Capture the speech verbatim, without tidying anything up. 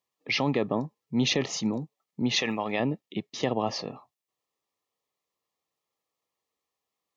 Jean Gabin, Michel Simon, Michel Morgan et Pierre Brasseur.